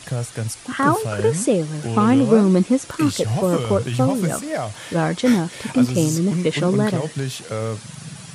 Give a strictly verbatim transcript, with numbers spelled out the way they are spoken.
Ganz gut How gefallen. Could a sailor find room in his pocket hoffe, for a portfolio large enough to contain also an official letter? Äh,